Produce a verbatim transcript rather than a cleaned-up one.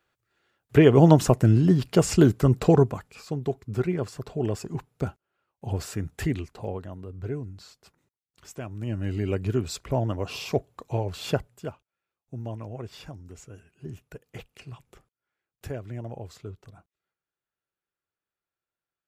Bredvid honom satt en lika sliten torrback som dock drevs att hålla sig uppe av sin tilltagande brunst. Stämningen vid lilla grusplanen var tjock av kättja och Manoir kände sig lite äcklad. Tävlingarna var avslutade.